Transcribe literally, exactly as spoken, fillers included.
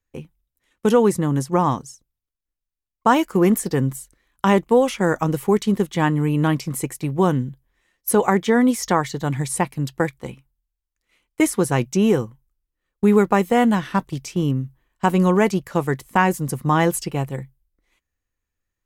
but always known as Roz. By a coincidence, I had bought her on the fourteenth of January nineteen sixty-one, so our journey started on her second birthday. This was ideal. We were by then a happy team, having already covered thousands of miles together.